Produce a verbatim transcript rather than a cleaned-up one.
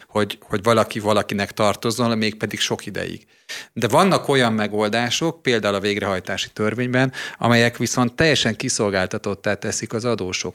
hogy, hogy valaki valakinek tartozzon, mégpedig sok ideig. De vannak olyan megoldások, például a végrehajtási törvényben, amelyek viszont teljesen kiszolgáltatottá teszik az adósok.